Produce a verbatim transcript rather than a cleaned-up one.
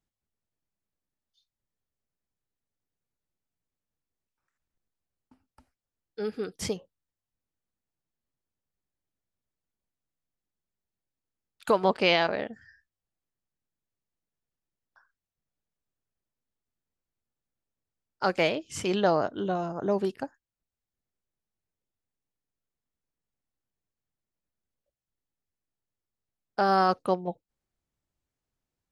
Ujú, sí, como que, a ver. Ok, sí, lo, lo, lo ubico. Ah, como,